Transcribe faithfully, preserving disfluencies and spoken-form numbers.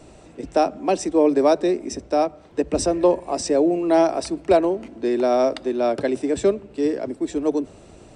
Está mal situado el debate y se está desplazando hacia, una, hacia un plano de la, de la calificación que, a mi juicio, no